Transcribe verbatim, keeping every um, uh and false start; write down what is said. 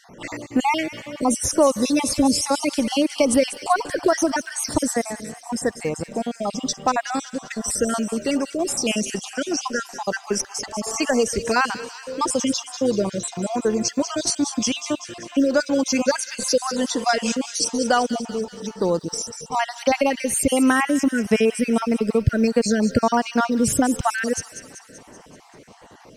Né? As escovinhas funcionam aqui dentro, quer dizer, quanta coisa dá para se fazer, com certeza. Com a gente parando, pensando, tendo consciência de não jogar fora coisas que você consiga reciclar, nossa, a gente muda nesse mundo, a gente muda nosso mundinho, e mudando o mundinho das pessoas, a gente vai juntos mudar o mundo de todos. Olha, eu queria agradecer mais uma vez, em nome do Grupo Amigas de Antônio, em nome do Santuário.